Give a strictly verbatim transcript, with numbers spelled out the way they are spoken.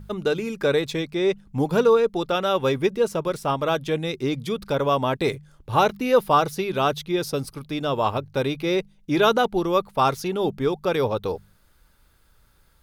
દલીલ કરે છે કે મુઘલોએ પોતાના વૈવિધ્યસભર સામ્રાજ્યને એકજૂથ કરવા માટે ભારતીય ફારસી રાજકીય સંસ્કૃતિના વાહક તરીકે ઇરાદાપૂર્વક ફારસીનો ઉપયોગ કર્યો હતો.